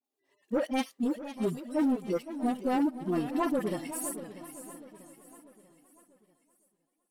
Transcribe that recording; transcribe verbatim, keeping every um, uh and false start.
E F P point com point com point adresse.